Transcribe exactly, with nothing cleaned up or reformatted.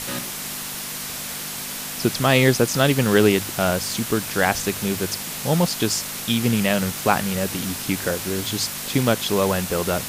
So to my ears, that's not even really a, a super drastic move. That's almost just evening out and flattening out the E Q card. There's just too much low end buildup.